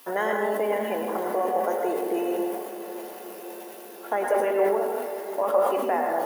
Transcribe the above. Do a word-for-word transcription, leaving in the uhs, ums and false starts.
หน้านี้ก็ยังเห็นทำตัวปกติดีใครจะไปรู้ว่าเขาคิดแบบนั้น